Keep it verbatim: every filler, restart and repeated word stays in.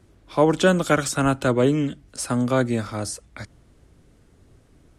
Ховоржоонд гарах санаатай Баян Сангаагийнхаас